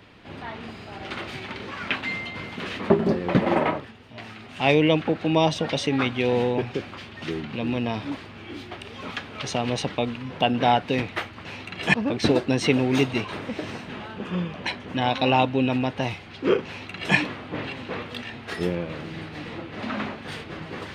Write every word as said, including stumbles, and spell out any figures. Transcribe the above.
Ayaw lang po pumasok kasi medyo alam mo na, kasama sa pagtanda to eh, pagsuot ng sinulid eh, nakakalabo ng mata eh. Yeah.